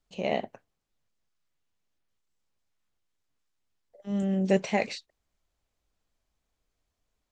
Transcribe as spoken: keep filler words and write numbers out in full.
it. Mm, the text.